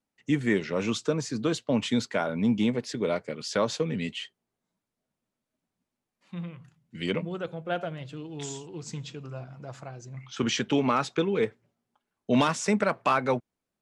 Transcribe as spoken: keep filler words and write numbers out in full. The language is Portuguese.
E vejo, ajustando esses dois pontinhos, cara, ninguém vai te segurar, cara. O céu é o seu limite. Viram? Muda completamente o, o, o sentido da, da frase, né? Substitua o mas pelo e. O mas sempre apaga o